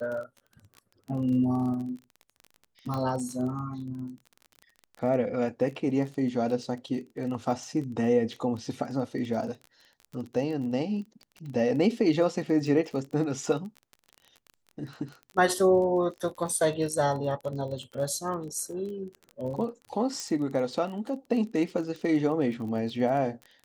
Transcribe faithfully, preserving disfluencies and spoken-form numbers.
uma, uma lasanha. Cara, eu até queria feijoada, só que eu não faço ideia de como se faz uma feijoada. Não tenho nem ideia. Nem feijão você fez direito, pra você ter noção. Mas tu, tu consegue usar ali a panela de pressão em si? Ou... Co- Consigo, cara. Eu só nunca tentei fazer feijão mesmo, mas já